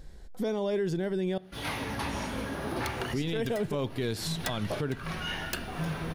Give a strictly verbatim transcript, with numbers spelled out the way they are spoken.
ventilators and everything else. We need to focus on critical.